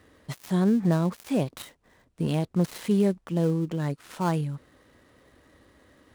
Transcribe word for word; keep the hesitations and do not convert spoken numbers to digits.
The sun now set. The atmosphere glowed like fire.